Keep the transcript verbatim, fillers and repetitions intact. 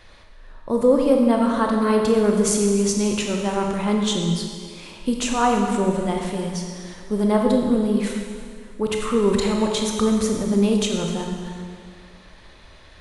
Although he had never had an idea of the serious nature of their apprehensions, he triumphed over their fears with an evident relief, which proved how much his glimpse into the nature of them